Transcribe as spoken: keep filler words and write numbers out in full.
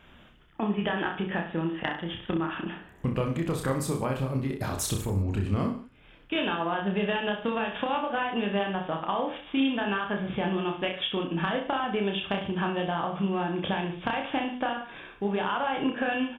um sie dann applikationsfertig zu machen. Und dann geht das Ganze weiter an die Ärzte, vermute ich, ne? Genau, also wir werden das soweit vorbereiten, wir werden das auch aufziehen. Danach ist es ja nur noch sechs Stunden haltbar. Dementsprechend haben wir da auch nur ein kleines Zeitfenster, wo wir arbeiten können.